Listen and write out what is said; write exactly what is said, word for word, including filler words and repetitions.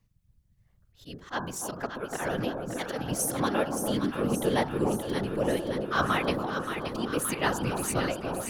FIFA বিশ্বকাপৰ কাৰণে এটা বিশ্বমানৰ টীম গঢ়ি তোলাত গুৰুত্ব দিবলৈ আমাৰ দেশত অতি বেছি ৰাজনীতি চলে।